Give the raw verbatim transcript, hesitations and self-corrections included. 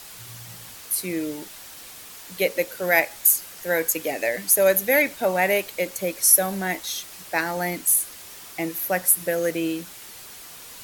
to get the correct throw together. So it's very poetic. It takes so much balance and flexibility